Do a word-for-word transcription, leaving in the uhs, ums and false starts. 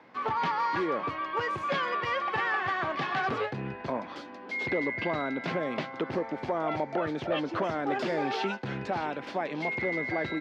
Yeah. Uh, still applying the pain. The purple fire in my brain, this woman crying again. She tired of fighting, my feelings likely